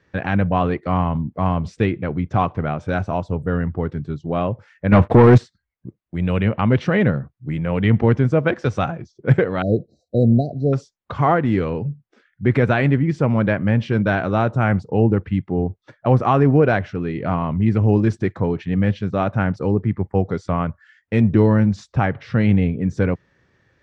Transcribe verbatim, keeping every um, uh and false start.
anabolic um, um, state that we talked about. So that's also very important as well. And of course, we know that I'm a trainer. We know the importance of exercise, right? And not just cardio, because I interviewed someone that mentioned that a lot of times older people, it was Ollie Wood actually, um, he's a holistic coach, and he mentions a lot of times older people focus on endurance type training instead of